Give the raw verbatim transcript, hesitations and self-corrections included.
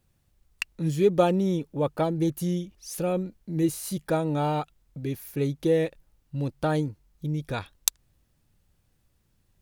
Nzue bani wakam beti sram me sikanga be fleike mo taing inika.